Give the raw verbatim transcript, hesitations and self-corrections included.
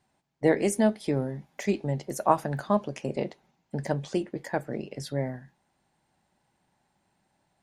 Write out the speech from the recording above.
There is no cure, treatment is often complicated, and complete recovery is rare.